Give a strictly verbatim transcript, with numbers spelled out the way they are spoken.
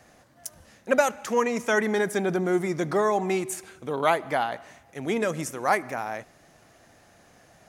And about twenty, thirty minutes into the movie, the girl meets the right guy. And we know he's the right guy